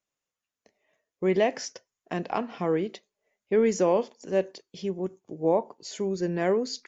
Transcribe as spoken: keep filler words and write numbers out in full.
Relaxed and unhurried, he resolved that he would walk through the narrow street